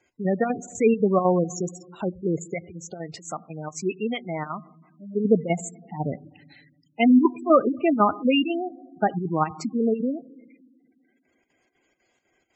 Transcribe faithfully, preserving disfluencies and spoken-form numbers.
You know, don't see the role as just hopefully a stepping stone to something else. You're in it now, and be the best at it. And look for, if you're not leading, but you'd like to be leading,